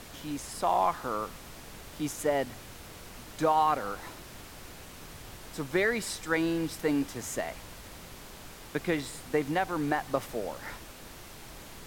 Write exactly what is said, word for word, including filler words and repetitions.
he saw her, he said, "Daughter." It's a very strange thing to say because they've never met before.